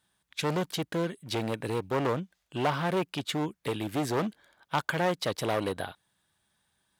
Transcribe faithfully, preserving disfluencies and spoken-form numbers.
ᱪᱚᱞᱚᱛ ᱪᱤᱛᱟᱹᱨ ᱡᱮᱜᱮᱫ ᱨᱮ ᱵᱚᱞᱚᱱ ᱞᱟᱦᱟᱨᱮ ᱠᱤᱪᱷᱩ ᱴᱮᱞᱤᱵᱷᱤᱥᱚᱱ ᱟᱠᱷᱲᱟᱭ ᱪᱟᱪᱞᱟᱣ ᱞᱮᱫᱟ ᱾